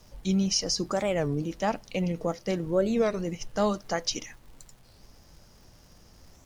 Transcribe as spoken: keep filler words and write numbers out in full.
Inicia su carrera militar en el Cuartel Bolívar del estado Táchira.